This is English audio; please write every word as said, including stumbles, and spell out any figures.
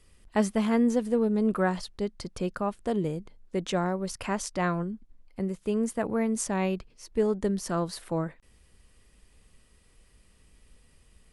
As the hands of the women grasped it to take off the lid, the jar was cast down, and the things that were inside spilled themselves forth.